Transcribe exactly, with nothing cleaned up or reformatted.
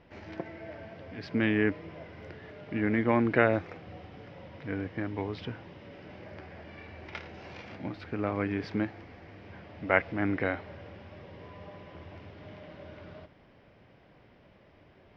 इसमें ये यूनिकॉर्न का है, ये देखें बोस्ड। उसके अलावा ये इसमें बैटमैन का है।